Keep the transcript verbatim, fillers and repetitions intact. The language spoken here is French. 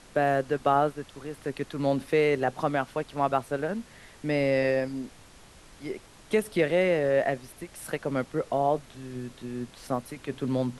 ben, de base de touristes que tout le monde fait la première fois qu'ils vont à Barcelone. Mais euh, y- qu'est-ce qu'il y aurait euh, à visiter qui serait comme un peu hors du, du- du sentier que tout le monde